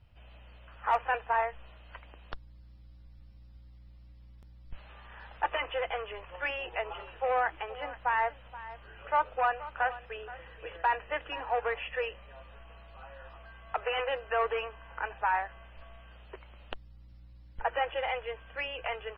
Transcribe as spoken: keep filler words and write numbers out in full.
House on fire. Attention engine three, engine four, engine five, truck one, car three, respond fifteen Holbrook Street, abandoned building on fire. Attention engine three, engine